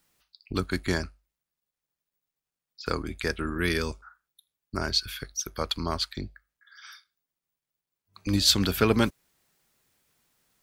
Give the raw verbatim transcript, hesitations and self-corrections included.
look again. So we get a real nice effect about the masking. Need some development.